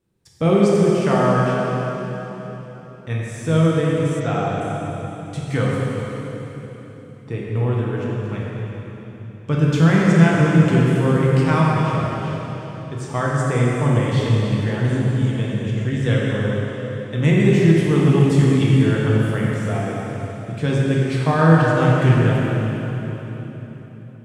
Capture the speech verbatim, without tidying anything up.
exposed to a charge, and so they decide to go for it. They ignore the original plan. But the terrain is not really good for a cavalry charge. It's hard to stay in formation, the ground isn't even, there's trees everywhere, and maybe the troops were a little too eager on Frank's side, because the charge is not good enough.